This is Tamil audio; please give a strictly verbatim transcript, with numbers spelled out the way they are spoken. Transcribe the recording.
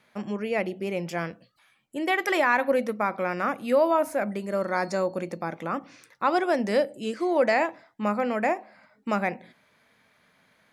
முறியடிப்பீர் என்றான். இந்த இடத்துல யாரை குறித்து பார்க்கலான்னா யோவாஸ் அப்படிங்கிற ஒரு ராஜாவை குறித்து பார்க்கலாம். அவர் வந்து யெகூவோட மகனோட மகன்.